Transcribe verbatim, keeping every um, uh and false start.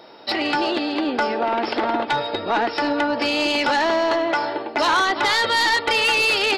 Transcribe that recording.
श्रीनिवास वासुदेव वासव प्रिय